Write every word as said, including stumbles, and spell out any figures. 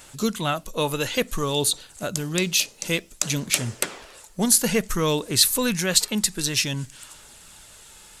Good lap over the hip rolls at the ridge hip junction. Once the hip roll is fully dressed into position,